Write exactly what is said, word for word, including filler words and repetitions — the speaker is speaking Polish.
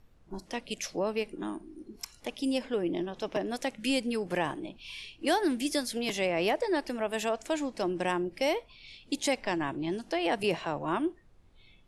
No taki człowiek, no taki niechlujny, no to powiem, no tak biednie ubrany. I on, widząc mnie, że ja jadę na tym rowerze, otworzył tą bramkę i czeka na mnie. No to ja wjechałam